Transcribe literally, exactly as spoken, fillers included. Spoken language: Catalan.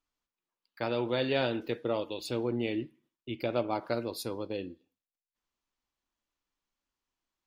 Cada ovella en té prou del seu anyell i cada vaca del seu vedell.